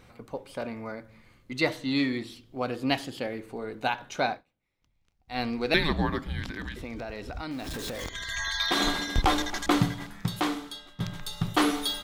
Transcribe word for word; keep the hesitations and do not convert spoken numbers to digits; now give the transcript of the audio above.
a pop setting where you just use what is necessary for that track, and with Fingerboard I can use everything that is unnecessary.